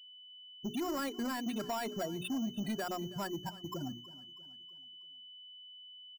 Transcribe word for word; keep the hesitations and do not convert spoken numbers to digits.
If you're like landing a biplane, surely you can do that on a tiny patch of ground.